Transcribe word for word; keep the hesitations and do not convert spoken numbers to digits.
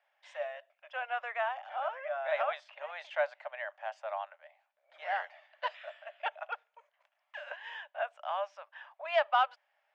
said to another guy. To oh, another guy. Yeah, he always, he always tries to come in here and pass that on to me. It's yeah. weird. That's awesome. We have Bob's